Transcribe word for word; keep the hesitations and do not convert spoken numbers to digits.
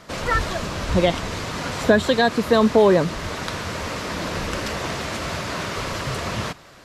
Okay, especially got to film podium.